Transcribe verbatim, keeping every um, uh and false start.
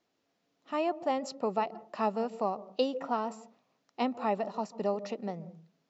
higher plans provide cover for A class and private hospital treatment